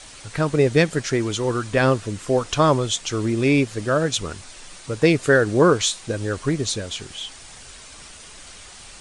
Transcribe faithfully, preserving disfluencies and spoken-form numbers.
A company of infantry was ordered down from Fort Thomas to relieve the guardsmen, but they fared worse than their predecessors.